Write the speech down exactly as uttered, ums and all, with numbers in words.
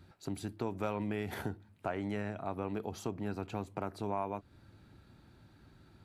jsem si to velmi tajně a velmi osobně začal zpracovávat.